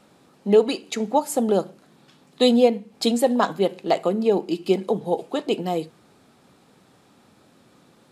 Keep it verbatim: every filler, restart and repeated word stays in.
nếu bị Trung Quốc xâm lược. Tuy nhiên, chính dân mạng Việt lại có nhiều ý kiến ủng hộ quyết định này